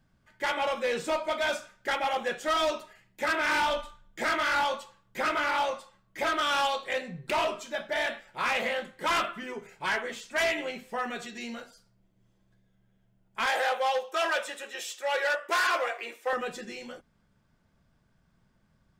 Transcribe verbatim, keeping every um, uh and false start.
come out of the esophagus, come out of the throat, come out, come out, come out, come out, and go to the pit. I handcuff you. I restrain you, infirmity demons. I have authority to destroy your power, infirmity demon.